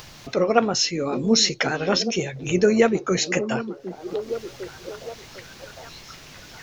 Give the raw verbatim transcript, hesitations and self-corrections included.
Programazioa, musika, argazkiak, gidoia, bikoizketa.